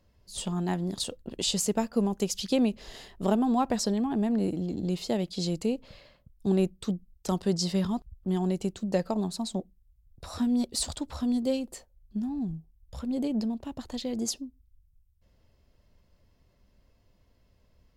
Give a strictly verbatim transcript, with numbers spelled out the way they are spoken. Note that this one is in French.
sur un avenir. Sur... Je sais pas comment t'expliquer, mais vraiment, moi, personnellement, et même les, les filles avec qui j'ai été, on est toutes un peu différentes, mais on était toutes d'accord dans le sens où, premier, surtout premier date, non, premier date, demande pas à partager l'addition.